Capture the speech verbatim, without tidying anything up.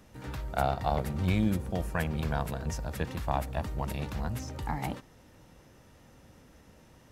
Uh, a new full-frame E-mount lens, a fifty-five f one eight lens. All right.